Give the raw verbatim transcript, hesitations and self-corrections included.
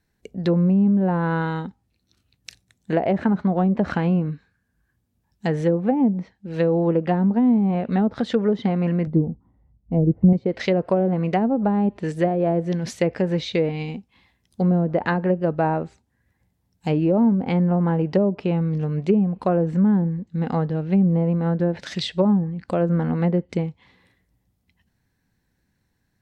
דומים ל... לאיך אנחנו רואים את החיים. אז זה עובד, והוא לגמרי, מאוד חשוב לו שהם ילמדו. לפני שהתחילה כל הלמידה בבית, אז זה היה איזה נושא כזה שהוא מאוד דאג לגביו. היום אין לו מה לדאוג, כי הם לומדים כל הזמן, מאוד אוהבים, נלי מאוד אוהבת חשבון, אני כל הזמן לומדת